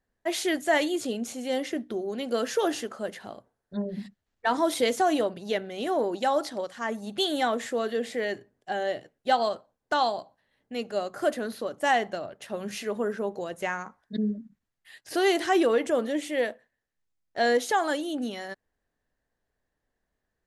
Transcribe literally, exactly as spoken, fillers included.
他是在疫情期间是读那个硕士课程，嗯然后学校有也没有要求他一定要说就是呃要到那个课程所在的城市或者说国家，嗯所以他有一种就是呃上了一年。